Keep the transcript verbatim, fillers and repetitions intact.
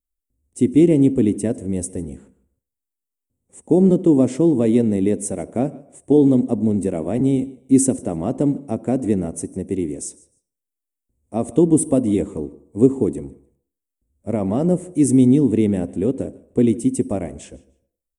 Теперь они полетят вместо них. В комнату вошел военный лет сорока, в полном обмундировании и с автоматом А К двенадцать наперевес. Автобус подъехал, выходим. Романов изменил время отлета, полетите пораньше.